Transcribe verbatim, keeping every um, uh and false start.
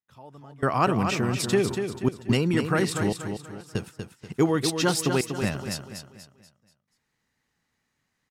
Call them on your auto insurance too. With Name Your Price tool, it works just the way it sounds.